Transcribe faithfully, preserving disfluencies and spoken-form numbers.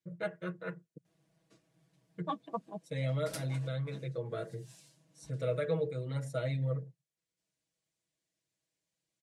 Se llama Alita Ángel de Combate. Se trata como que de una cyborg